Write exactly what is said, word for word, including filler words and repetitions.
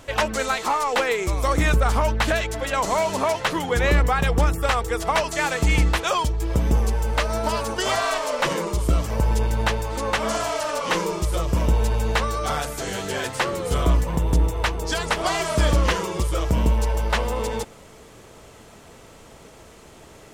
Open like hallways. So here's a whole cake for your whole, whole crew. And everybody wants some, cause hoes gotta eat too. Must be use a hoe. Use a hoe. I said that use a hoe. Just face it. Use a hoe.